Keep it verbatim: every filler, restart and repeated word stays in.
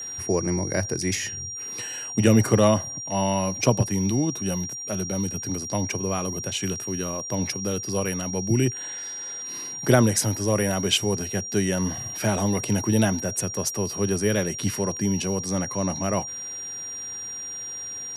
forni magát ez is. Ugye amikor a, a csapat indult, ugye amit előbb említettünk, az a tankcsapda válogatás, illetve ugye a tankcsapda előtt az arénában a buli, akkor emlékszem, hogy az arénában is volt egy-kettő ilyen felhang, akinek ugye nem tetszett azt, hogy azért elég kiforrott image volt a zenekarnak már a